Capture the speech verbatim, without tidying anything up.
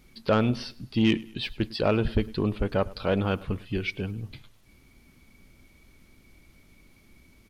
Stunts die Spezialeffekte und vergab dreieinhalb von vier Sternen.